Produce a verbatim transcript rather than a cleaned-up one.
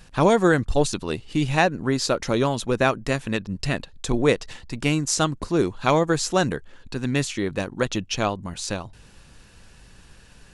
However impulsively, he hadn't resought Troyon's without definite intent, to wit, to gain some clue, however slender, to the mystery of that wretched child Marcel.